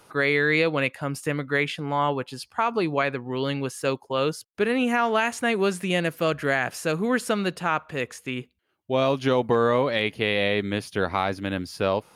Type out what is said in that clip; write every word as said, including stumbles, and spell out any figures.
gray area when it comes to immigration law, which is probably why the ruling was so close. But anyhow, last night was the N F L draft. So who were some of the top picks, Steve? Well, Joe Burrow, a k a. Mister Heisman himself,